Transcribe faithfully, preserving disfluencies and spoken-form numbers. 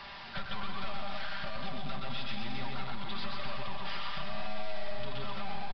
который, ну, допустим, имел какую-то зарплату до того,